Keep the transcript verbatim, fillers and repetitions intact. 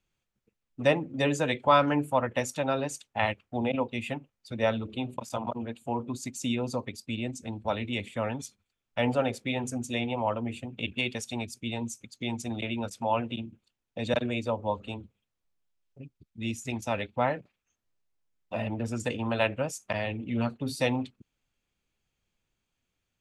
Then there is a requirement for a test analyst at Pune location. So they are looking for someone with four to six years of experience in quality assurance, hands-on experience in Selenium automation, A P I testing experience, experience in leading a small team, agile ways of working. These things are required. And this is the email address, and you have to send